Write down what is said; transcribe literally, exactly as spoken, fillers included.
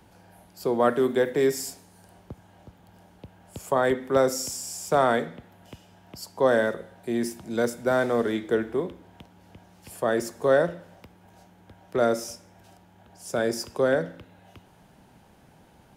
So what you get is five plus psi square is less than or equal to five square plus psi square